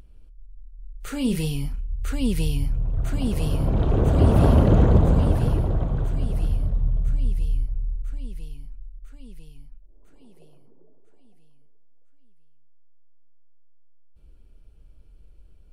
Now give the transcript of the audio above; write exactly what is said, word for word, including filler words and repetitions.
Preview, preview, preview, preview, preview, preview, preview, preview, preview, preview, preview.